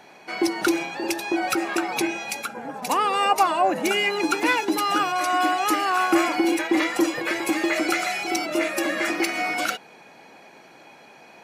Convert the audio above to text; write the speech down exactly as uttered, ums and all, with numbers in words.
马报听见呐，